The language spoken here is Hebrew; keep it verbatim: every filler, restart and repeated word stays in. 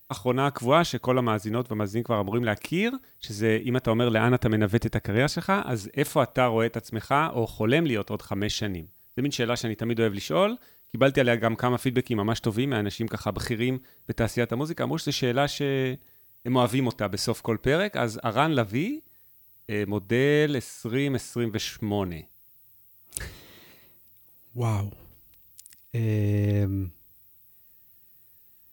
אחרונה הקבועה שכל המאזינות והמאזינים כבר אמורים להכיר, שזה אם אתה אומר לאן אתה מנווט את הקריירה שלך, אז איפה אתה רואה את עצמך או חולם להיות עוד חמש שנים? זו מין שאלה שאני תמיד אוהב לשאול, קיבלתי עליה גם כמה פידבקים ממש טובים מאנשים ככה בכירים בתעשיית המוזיקה, אמרו שזו שאלה שהם אוהבים אותה בסוף כל פרק, אז ערן לוי, מודל עשרים עשרים ושמונה. וואו.